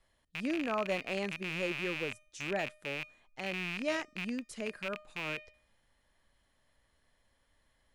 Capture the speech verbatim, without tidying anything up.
You know that Anne's behavior was dreadful, and yet you take her part.